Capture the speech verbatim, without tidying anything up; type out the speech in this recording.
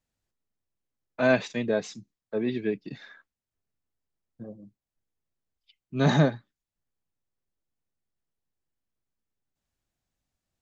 É, estou em décimo. Acabei de ver aqui. É. Né?